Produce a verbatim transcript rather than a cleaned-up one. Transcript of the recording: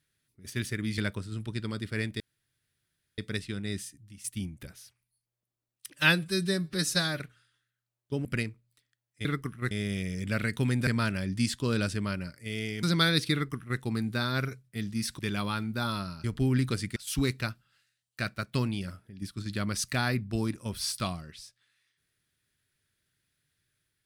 Es el servicio, la cosa es un poquito más diferente, hay presiones distintas. Antes de empezar, como pre, eh, la recomendación de la semana, el disco de la semana. Eh, esta semana les quiero rec- recomendar el disco de la banda público, así que sueca, Katatonia. El disco se llama Sky Void of Stars.